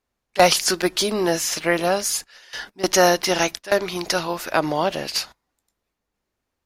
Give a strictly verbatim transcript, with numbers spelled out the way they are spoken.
Gleich zu Beginn des Thrillers wird der Direktor im Hinterhof ermordet.